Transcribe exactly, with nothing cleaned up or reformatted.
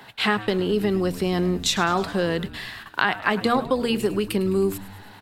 happen even within childhood. I, I don't believe that we can move